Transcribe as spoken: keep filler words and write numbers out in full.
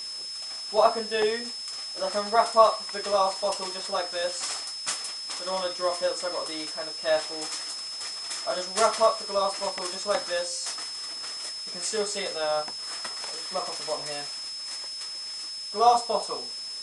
what I can do is I can wrap up the glass bottle just like this. I don't want to drop it, so I've got to be kind of careful. I just wrap up the glass bottle just like this. You can still see it there. I'll just wrap off the bottom here. Glass bottle.